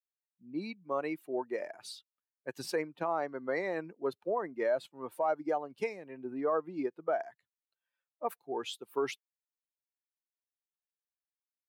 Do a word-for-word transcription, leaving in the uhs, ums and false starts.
need money for gas. At the same time, a man was pouring gas from a five-gallon can into the R V at the back. Of course, the first